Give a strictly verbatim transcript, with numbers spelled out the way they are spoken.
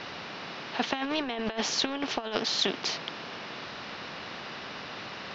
Her family members soon followed suit.